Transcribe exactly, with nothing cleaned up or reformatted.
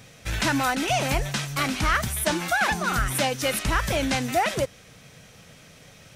Come on in and have some fun. Come on. So just come in and learn with